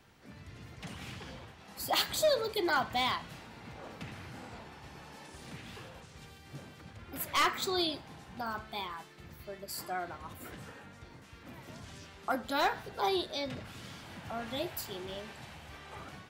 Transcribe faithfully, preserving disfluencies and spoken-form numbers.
It's actually looking not bad. It's actually not bad for the start off. Are Dark Knight and are they teaming?